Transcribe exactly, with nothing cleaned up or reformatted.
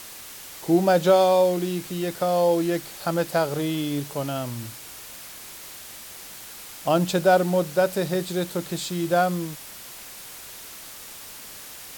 کو مجالی که یکا یک همه تقریر کنم. آنچه در مدت هجر تو کشیدم